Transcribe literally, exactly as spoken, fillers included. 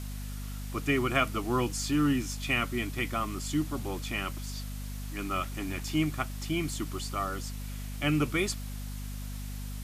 But they would have the World Series champion take on the Super Bowl champs in the in the team team superstars, and the base